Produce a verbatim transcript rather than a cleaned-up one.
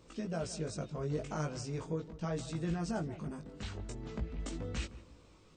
که در سیاست‌های ارضی خود تجدید نظر می‌کند.